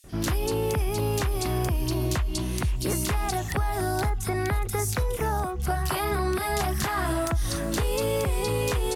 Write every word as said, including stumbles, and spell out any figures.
Y es que recuerdo de tenerte sin ropa, que no me dejaron ir.